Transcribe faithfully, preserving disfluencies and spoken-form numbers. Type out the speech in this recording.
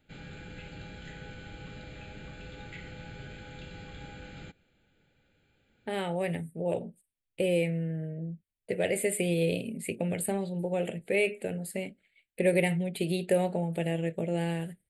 Ah, bueno, wow. Em, ¿te parece si, si conversamos un poco al respecto? No sé, creo que eras muy chiquito como para recordar